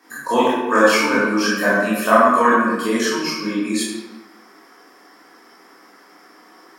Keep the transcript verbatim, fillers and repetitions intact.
Cold pressure reduces anti-inflammatory medications released